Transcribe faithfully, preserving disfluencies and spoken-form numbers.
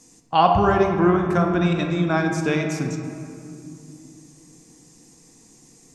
Operating brewing company in the United States since